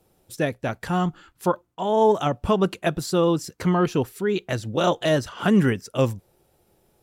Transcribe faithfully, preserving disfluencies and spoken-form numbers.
substack dot com for all our public episodes, commercial free, as well as hundreds of